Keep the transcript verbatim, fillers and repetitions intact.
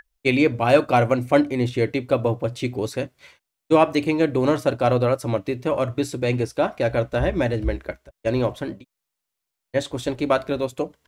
के लिए bio carbon fund initiative का बहुपक्षीय कोष है, जो आप देखेंगे डोनर सरकारों द्वारा समर्थित है और विश्व बैंक इसका क्या करता है, मैनेजमेंट करता है, यानी ऑप्शन डी। नेक्स्ट क्वेश्चन की बात करें दोस्तों,